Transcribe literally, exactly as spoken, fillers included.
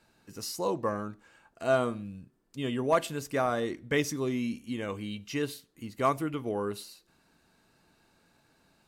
it's a slow burn. Um, you know, you're watching this guy, basically, you know, he just, he's gone through a divorce.